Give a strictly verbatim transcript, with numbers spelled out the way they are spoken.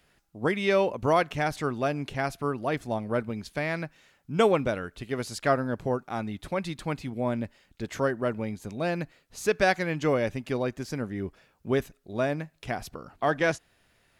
Radio broadcaster Len Kasper, lifelong Red Wings fan. No one better to give us a scouting report on the twenty twenty-one Detroit Red Wings than Len. Sit back and enjoy. I think you'll like this interview with Len Kasper. Our guest